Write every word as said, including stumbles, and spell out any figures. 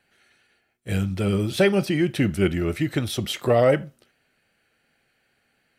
And uh, same with the YouTube video. If you can subscribe